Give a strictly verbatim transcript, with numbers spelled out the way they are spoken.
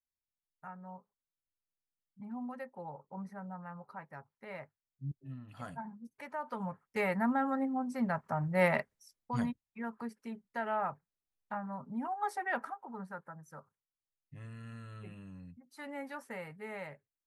あの、日本語でこう、お店の名前も書いてあって、うん、はい。あ見つけたと思って、名前も日本人だったんで、そこはい。に予約して行ったら、あの、日本語喋る韓国の人だったんですよ。うーでん。中年女性で、